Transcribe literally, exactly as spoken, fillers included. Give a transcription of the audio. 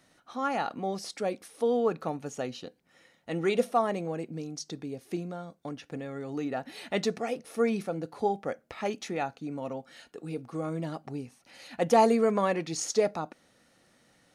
higher, more straightforward conversation, and redefining what it means to be a female entrepreneurial leader and to break free from the corporate patriarchy model that we have grown up with. A daily reminder to step up